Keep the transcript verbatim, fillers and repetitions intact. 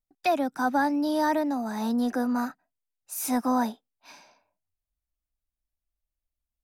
ってるカバンにあるのはエニグマ。すごい。